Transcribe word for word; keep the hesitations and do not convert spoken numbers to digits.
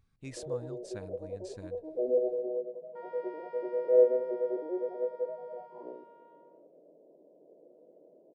He smiled sadly and said,